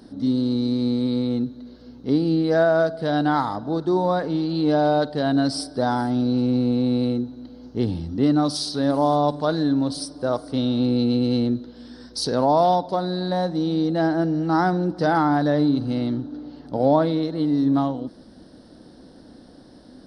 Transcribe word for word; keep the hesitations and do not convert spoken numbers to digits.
الدين إياك نعبد وإياك نستعين اهدنا الصراط المستقيم صراط الذين أنعمت عليهم غير المغضوب